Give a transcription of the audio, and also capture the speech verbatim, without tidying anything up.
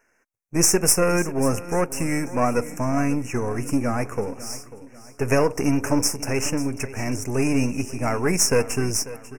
This episode was brought to you by the Find Your Ikigai course, developed in consultation with Japan's leading Ikigai researchers